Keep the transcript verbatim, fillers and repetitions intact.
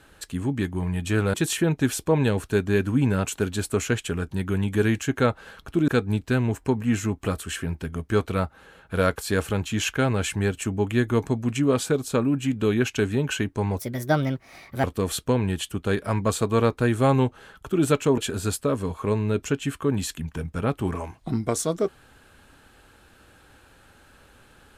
W ubiegłą niedzielę Ojciec Święty wspomniał wtedy Edwina, czterdziestosześcioletniego Nigeryjczyka, który kilka dni temu w pobliżu placu Świętego Piotra. Reakcja Franciszka na śmierć ubogiego pobudziła serca ludzi do jeszcze większej pomocy bezdomnym. Warto wspomnieć tutaj ambasadora Tajwanu, który zaczął zestawy ochronne przeciwko niskim temperaturom. Ambasador